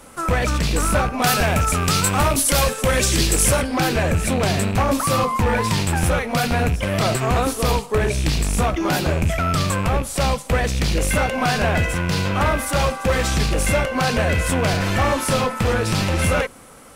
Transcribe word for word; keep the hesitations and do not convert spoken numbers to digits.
Fresh, you can suck my nuts. I'm so fresh, you can suck my nuts. I'm so fresh, you can suck my nuts. Uh, I'm so fresh, you can suck my nuts. I'm so fresh, you can suck my nuts. I'm so fresh, you can suck my nuts. I'm so fresh, you can suck.